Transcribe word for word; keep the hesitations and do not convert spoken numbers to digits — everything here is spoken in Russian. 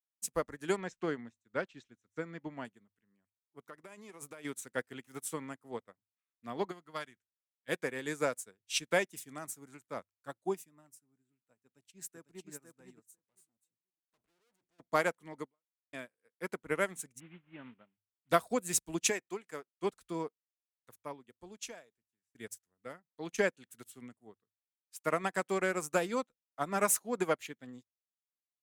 по определенной стоимости, да, числятся ценные бумаги, например. Вот когда они раздаются как ликвидационная квота, налоговый говорит, это реализация. Считайте финансовый результат. Какой финансовый результат? Это чистая прибыль раздается, по сути. По порядку налогообложения это приравнивается к дивидендам. Доход здесь получает только тот, кто, тавтология, получает эти средства, да? Получает ликвидационную квоту. Сторона, которая раздает, она расходы вообще-то не